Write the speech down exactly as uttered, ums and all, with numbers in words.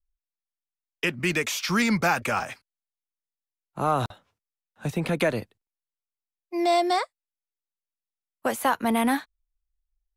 It beat extreme bad guy. Ah, I think I get it. Meme? What's up, Manana?